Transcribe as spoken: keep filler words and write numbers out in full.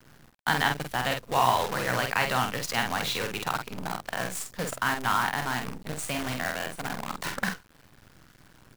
unempathetic wall where you're like, I don't understand why she would be talking about this, because I'm not, and I'm insanely nervous, and I want to.